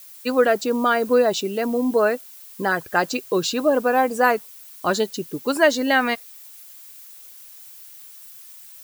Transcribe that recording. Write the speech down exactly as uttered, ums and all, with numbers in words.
बॉलिवूडाची मायभूंय आशिल्लें मुंबय नाटकाची अशी भरभराट जायत अशें चिंतूंकच नाशिल्लें हावें.